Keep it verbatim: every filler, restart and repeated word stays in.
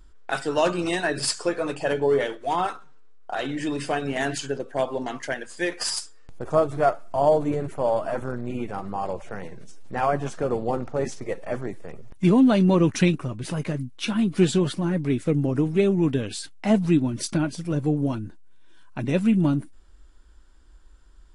After logging in, I just click on the category I want. I usually find the answer to the problem I'm trying to fix. The club's got all the info I'll ever need on model trains. Now I just go to one place to get everything. The online Model Train Club is like a giant resource library for model railroaders. Everyone starts at level one, and every month